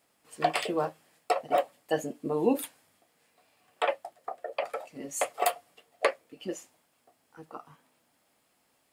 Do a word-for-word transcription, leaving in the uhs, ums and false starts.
to make sure that it doesn't move, because because I've got